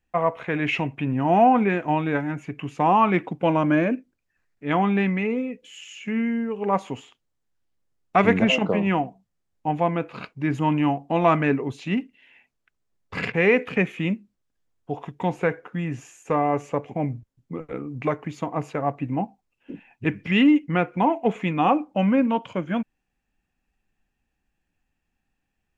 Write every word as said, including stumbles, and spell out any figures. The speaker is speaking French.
Après les champignons, les- on les rince et tout ça, on les coupe en lamelles et on les met sur la sauce. Avec les D'accord. champignons, on va mettre des oignons en lamelles aussi, très très fines, pour que quand ça cuise, ça, ça prend euh, de la cuisson assez rapidement. Et puis maintenant, au final, on met notre viande.